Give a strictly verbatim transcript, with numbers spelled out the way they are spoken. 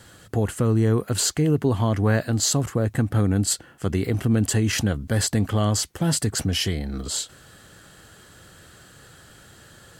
portfolio of scalable hardware and software components for the implementation of best-in-class plastics machines.